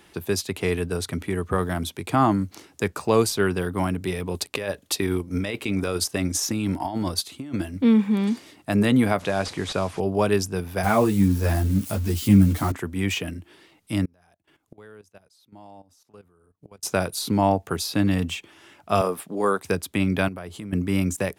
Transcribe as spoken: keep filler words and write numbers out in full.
sophisticated those computer programs become, the closer they're going to be able to get to making those things seem almost human. Mm-hmm. And then you have to ask yourself, well, what is the value then of the human contribution in that? Where is that small sliver? What's that small percentage of work that's being done by human beings that